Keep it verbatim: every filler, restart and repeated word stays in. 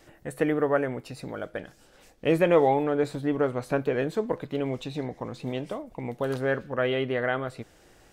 Este libro vale muchísimo la pena. Es de nuevo uno de esos libros bastante denso porque tiene muchísimo conocimiento. Como puedes ver, por ahí hay diagramas y